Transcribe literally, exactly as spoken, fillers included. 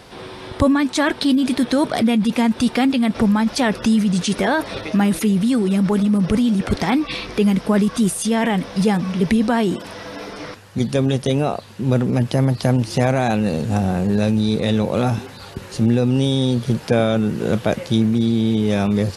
Pemancar kini ditutup dan digantikan dengan pemancar T V digital My Freeview yang boleh memberi liputan dengan kualiti siaran yang lebih baik. Kita boleh tengok bermacam-macam siaran, ha, lagi elok lah. Sebelum ni kita dapat T V yang biasa.